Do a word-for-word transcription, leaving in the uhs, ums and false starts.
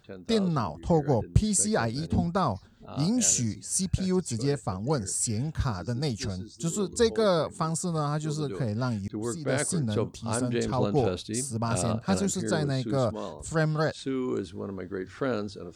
电脑透过 P C I E 通道允许 C P U 直接访问显卡的内存，就是这个方式呢，它就是可以让游戏的性能提升超过 百分之十 它就是在那个 frame rate